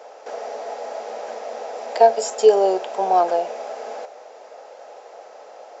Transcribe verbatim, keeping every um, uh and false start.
как сделают бумагой